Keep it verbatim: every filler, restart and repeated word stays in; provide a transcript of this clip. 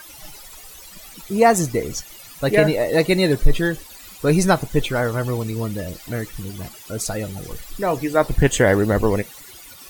he has his days, like yeah. any like any other pitcher. But he's not the pitcher I remember when he won the American League uh, Cy Young Award. No, he's not the pitcher I remember when he